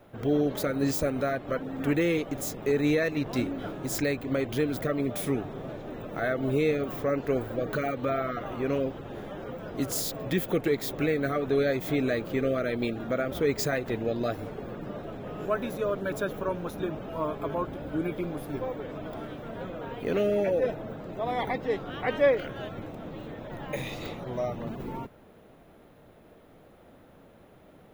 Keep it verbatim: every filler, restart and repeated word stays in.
books and this and that, but today it's a reality. It's like my dream is coming true. I am here in front of Kaaba, you know. It's difficult to explain how the way I feel like, you know what I mean. But I'm so excited, wallahi. What is your message from Muslim uh, about unity Muslim? You know, Allah.